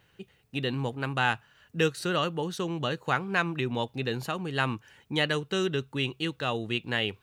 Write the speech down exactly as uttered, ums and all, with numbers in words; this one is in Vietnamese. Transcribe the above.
Nghị định một trăm năm mươi ba được sửa đổi bổ sung bởi khoản năm điều một Nghị định sáu mươi lăm, nhà đầu tư được quyền yêu cầu việc này